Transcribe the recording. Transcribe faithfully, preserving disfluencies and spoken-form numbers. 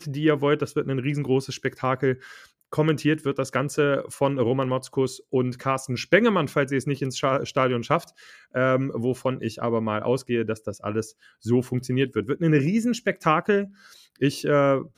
die ihr wollt. Das wird ein riesengroßes Spektakel. Kommentiert wird das Ganze von Roman Motzkus und Carsten Spengemann, falls ihr es nicht ins Stadion schafft, ähm, wovon ich aber mal ausgehe, dass das alles so funktioniert wird. Wird ein Riesenspektakel. Ich äh,